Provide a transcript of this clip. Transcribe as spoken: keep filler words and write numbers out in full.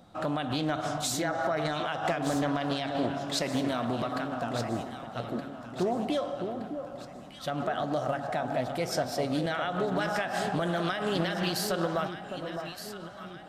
ke Madinah, siapa yang akan menemani aku? Sayyidina Abu Bakar tak ragu, aku tu dia. Sampai Allah rakamkan kisah Sayyidina Abu Bakar menemani Nabi sallallahu alaihi wasallam.